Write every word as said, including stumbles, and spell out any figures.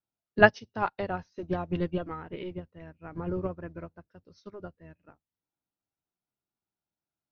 La città era assediabile via mare e via terra, ma loro avrebbero attaccato solo da terra.